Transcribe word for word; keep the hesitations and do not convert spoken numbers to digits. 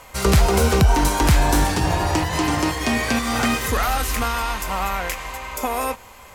Cross my heart, hope